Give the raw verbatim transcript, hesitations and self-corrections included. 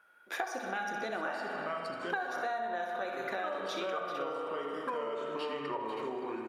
Excessive amount of dinnerware. Excessive amount of dinnerware. But then an earthquake occurred and she dropped jewelry.